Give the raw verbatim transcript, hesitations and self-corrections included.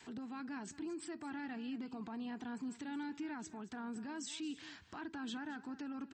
Moldova Gaz, prin separarea ei de compania transnistreană Tiraspol Transgaz și partajarea cotelor